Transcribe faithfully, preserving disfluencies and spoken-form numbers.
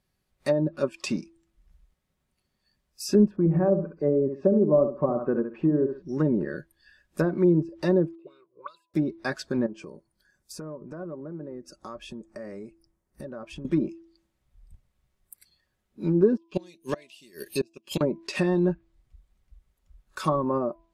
n of t. Since we have a semi-log plot that appears linear, that means n of t must be exponential. So that eliminates option A and option B. And this point right here is the point ten, comma,